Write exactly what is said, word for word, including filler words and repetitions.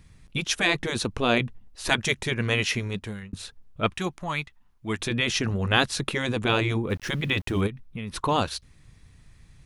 Each factor is applied subject to diminishing returns, up to a point where its addition will not secure the value attributed to it in its cost.